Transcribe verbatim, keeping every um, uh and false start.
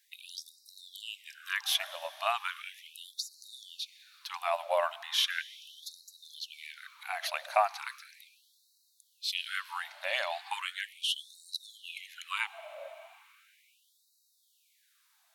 and the next shingle above it to allow the water to be shed and actually contact it. So every nail holding every overlap